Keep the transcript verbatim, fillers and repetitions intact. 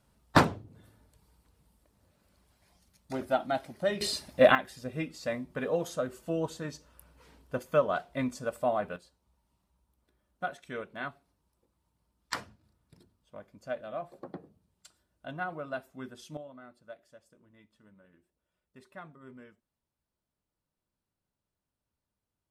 with that metal piece. It acts as a heat sink, but it also forces the fillet into the fibres. That's cured now, so I can take that off. And now we're left with a small amount of excess that we need to remove. This can be removed